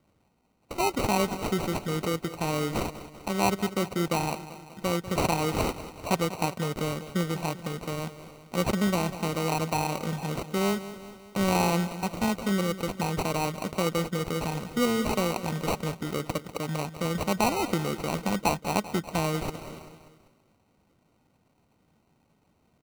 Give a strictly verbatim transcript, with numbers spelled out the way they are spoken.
precise teachers major because a lot of people do that very precise public health major, community health major. And it's something that I heard a lot about in high school. And I kind of came in with this mindset of, okay, those majors aren't here, so I'm just going to be your typical natural and cell biology major. I kind of backed up because